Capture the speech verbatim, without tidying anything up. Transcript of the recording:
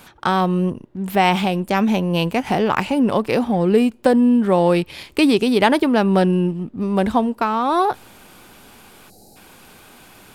um, và hàng trăm hàng ngàn các thể loại khác nữa, kiểu hồ ly tinh rồi cái gì cái gì đó. Nói chung là mình mình không có